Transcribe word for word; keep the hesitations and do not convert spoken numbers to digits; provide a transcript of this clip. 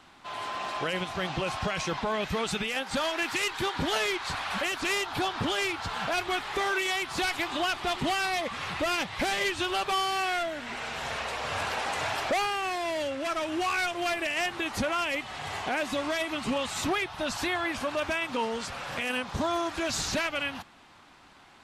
Ravens bring blitz pressure. Burrow throws to the end zone. It's incomplete. It's incomplete. And with thirty-eight seconds left to play, the Hayes in the barn. Oh, what a wild way to end it tonight, as the Ravens will sweep the series from the Bengals and improve to seven and